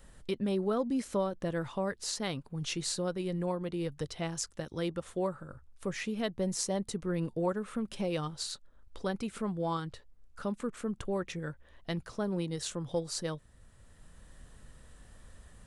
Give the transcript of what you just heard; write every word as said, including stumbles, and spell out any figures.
It may well be thought that her heart sank when she saw the enormity of the task that lay before her, for she had been sent to bring order from chaos, plenty from want, comfort from torture, and cleanliness from wholesale